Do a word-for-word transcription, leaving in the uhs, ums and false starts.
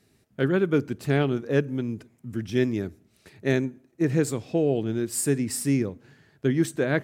I read about the town of Edmond, Virginia, and it has a hole in its city seal. There used to